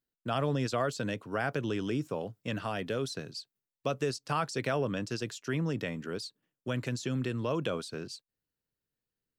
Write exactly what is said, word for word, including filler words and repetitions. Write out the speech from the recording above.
Not only is arsenic rapidly lethal in high doses, but this toxic element is extremely dangerous when consumed in low doses.